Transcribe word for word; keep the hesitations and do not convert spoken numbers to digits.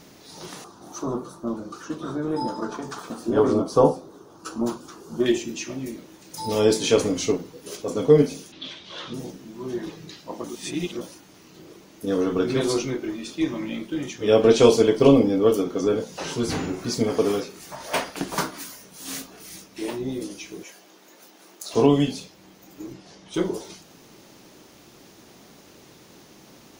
Что за постановление? Пишите заявление, обращайтесь. Я уже написал? Ну, я еще ничего не видел. Ну, а если сейчас напишу, ознакомите? Ну, вы обратились. Я уже обратился. Мне должны привезти, но мне никто ничего не... Я обращался электронно, мне дважды отказали. Пришлось письменно подавать. Я не видел ничего еще. Скоро увидите. Все, вот.